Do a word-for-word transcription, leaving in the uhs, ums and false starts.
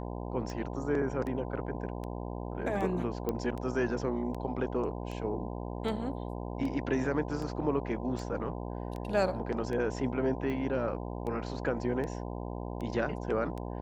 conciertos de Sabrina Carpenter. Ah, los, no. los conciertos de ella son un completo show. Uh-huh. y, y precisamente eso es como lo que gusta, ¿no? Claro. Como que no sea simplemente ir a poner sus canciones y ya, se van.